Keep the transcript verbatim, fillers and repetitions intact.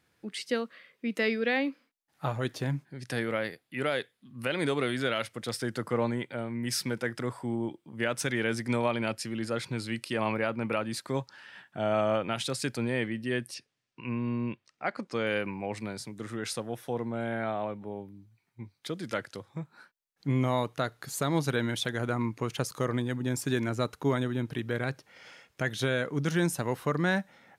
učiteľ. Vítaj, Juraj. Ahojte. Vítaj, Juraj. Juraj, veľmi dobre vyzeráš počas tejto korony. My sme tak trochu viacerí rezignovali na civilizačné zvyky. Ja mám riadne bradisko. Našťastie to nie je vidieť. Ako to je možné? Udržuješ sa vo forme, alebo čo ty takto? No tak samozrejme, však hádam, počas korony nebudem sedieť na zadku a nebudem priberať. Takže udržujem sa vo forme.